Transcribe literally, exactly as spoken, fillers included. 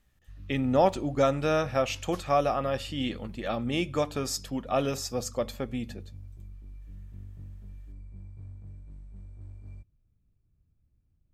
In Nord-Uganda herrscht totale Anarchie und die Armee Gottes tut alles, was Gott verbietet.